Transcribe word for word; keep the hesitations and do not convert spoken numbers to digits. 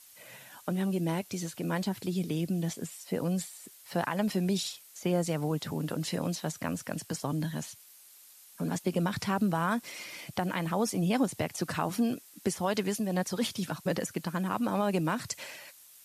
Und wir haben gemerkt, dieses gemeinschaftliche Leben, das ist für uns, vor allem für mich, sehr, sehr wohltuend und für uns was ganz, ganz Besonderes. Und was wir gemacht haben, war, dann ein Haus in Heroldsberg zu kaufen. Bis heute wissen wir nicht so richtig, warum wir das getan haben, haben wir gemacht.